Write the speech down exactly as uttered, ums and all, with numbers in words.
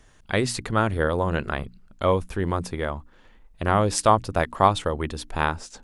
I used to come out here alone at night, oh, three months ago, and I always stopped at that crossroad we just passed,